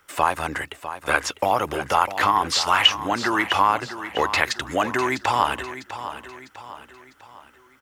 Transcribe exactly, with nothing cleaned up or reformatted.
five hundred. That's audible.com slash WonderyPod or text WonderyPod.